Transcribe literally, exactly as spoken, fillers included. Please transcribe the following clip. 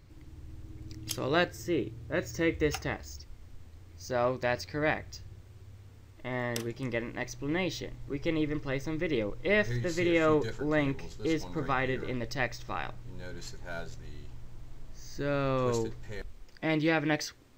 So let's see. Let's take this test. So that's correct. And we can get an explanation. We can even play some video if the video link is provided in the text file. You notice it has the so and you have an ex